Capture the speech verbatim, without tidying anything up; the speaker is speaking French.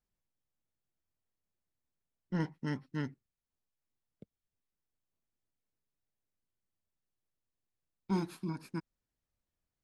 Hum, hum, hum, hum, hum.